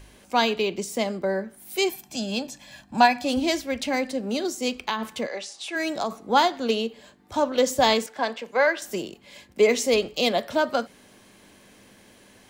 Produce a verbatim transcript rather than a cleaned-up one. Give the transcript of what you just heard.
Friday, December fifteenth, marking his return to music after a string of widely publicized controversy. They're saying in a club of